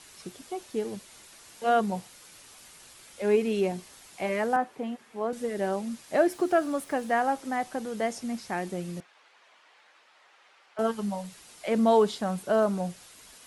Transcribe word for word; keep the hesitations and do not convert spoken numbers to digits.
O que que é aquilo? Amo. Eu iria. Ela tem vozeirão. Eu escuto as músicas dela na época do Destiny Child ainda. Amo. Emotions, amo.